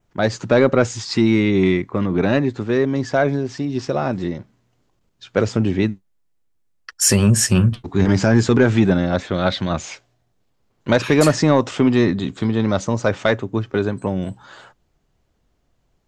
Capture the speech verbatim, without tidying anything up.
Mas se tu pega pra assistir quando grande, tu vê mensagens assim de, sei lá, de superação de vida, Sim, sim. mensagens sobre a vida, né? Acho, acho massa. Mas pegando assim, outro filme de, de- filme de animação, sci-fi, tu curte, por exemplo, um.